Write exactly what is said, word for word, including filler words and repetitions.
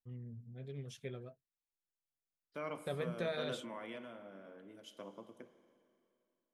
امم ما دي المشكلة بقى. طب تعرف انت آه، بلد ش... معينة ليها اشتراطات وكده؟